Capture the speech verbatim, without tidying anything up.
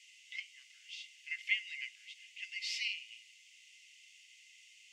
coworkers, or family members? Can they see?